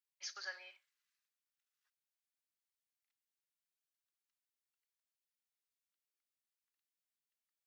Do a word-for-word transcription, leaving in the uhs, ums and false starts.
Scusami.